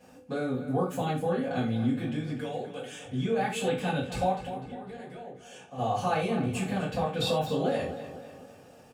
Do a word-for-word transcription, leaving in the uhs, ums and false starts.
Uh, worked fine for you. I mean, you could do the gold, but you actually kind of talked, you were going to go uh, high end, but you kind of talked us off the ledge.